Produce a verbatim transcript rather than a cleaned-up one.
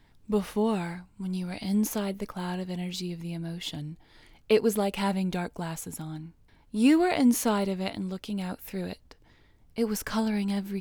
Before, when you were inside the cloud of energy of the emotion, it was like having dark glasses on. You were inside of it and looking out through it. It was coloring every